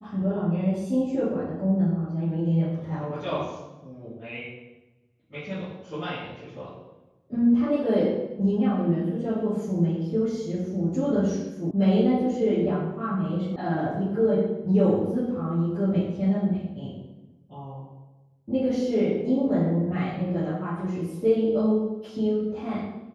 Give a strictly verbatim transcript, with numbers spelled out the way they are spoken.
很多老年人心血管的功能好像有一点点不太 什么 OK。叫辅酶？没听懂，说慢一点，听错了。嗯，它那个营养的元素叫做辅酶 Q 十，辅助的辅酶呢就是氧化酶，什么呃一个酉字旁一个每天的每，哦，那个是英文买那个的话就是 C O Q 十。